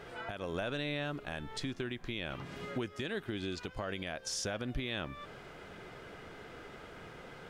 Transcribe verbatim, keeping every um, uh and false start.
at eleven A M and two thirty P M, with dinner cruises departing at seven P M